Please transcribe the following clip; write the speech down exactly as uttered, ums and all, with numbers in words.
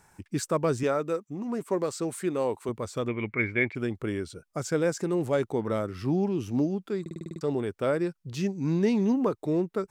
está baseada numa informação final que foi passada pelo presidente da empresa. A Celesc não vai cobrar juros, multa e monetária de nenhuma conta